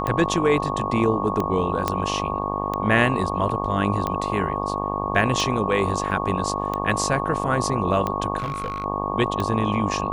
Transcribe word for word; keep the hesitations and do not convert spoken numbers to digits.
Habituated to deal with the world as a machine, man is multiplying his materials, banishing away his happiness, and sacrificing love to comfort, which is an illusion.